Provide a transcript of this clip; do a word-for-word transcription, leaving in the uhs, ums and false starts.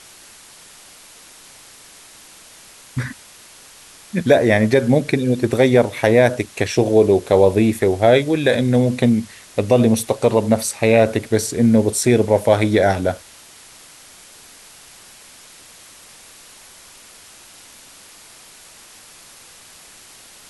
لا يعني جد ممكن انه تتغير حياتك كشغل وكوظيفة وهاي، ولا انه ممكن تضلي مستقرة بنفس حياتك بس انه بتصير برفاهية اعلى؟